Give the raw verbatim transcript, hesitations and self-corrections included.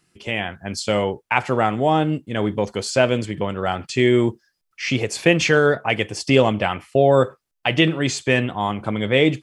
can. And so after round one, you know, we both go sevens. We go into round two. She hits Fincher. I get the steal. I'm down four. I didn't respin on Coming of Age,